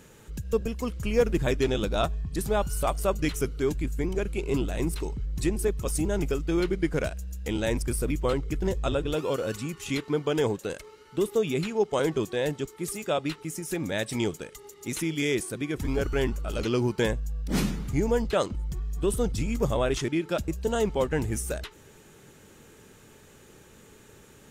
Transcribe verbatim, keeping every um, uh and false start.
तो बिल्कुल क्लियर दिखाई देने लगा, जिसमें आप साफ साफ देख सकते हो कि फिंगर की इन लाइंस को, जिनसे पसीना निकलते हुए भी दिख रहा है। इन लाइंस के सभी पॉइंट कितने अलग अलग और अजीब शेप में बने होते हैं। दोस्तों यही वो पॉइंट होते हैं जो किसी का भी किसी से मैच नहीं होते, इसीलिए सभी के फिंगरप्रिंट अलग अलग होते हैं। ह्यूमन टंग। दोस्तों जीभ हमारे शरीर का इतना इंपॉर्टेंट हिस्सा है